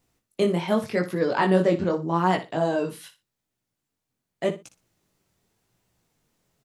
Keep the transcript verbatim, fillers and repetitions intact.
in the healthcare field, I know they put a lot of at